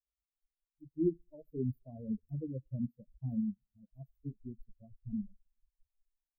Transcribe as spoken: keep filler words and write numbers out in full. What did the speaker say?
The group also inspired other attempts at climbing by off-street groups across Canada.